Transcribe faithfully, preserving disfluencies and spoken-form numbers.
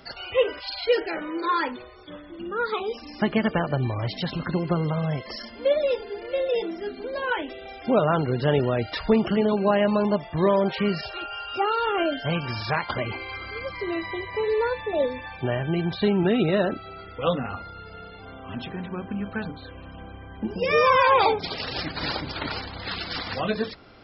Pink sugar mice. Mice? Forget about the mice. Just look at all the lights. Millions and millions of lights. Well, hundreds anyway, twinkling away among the branches. It does. Exactly. Isn't everything so lovely? They haven't even seen me yet. Well now, aren't you going to open your presents? Yes! One at a time.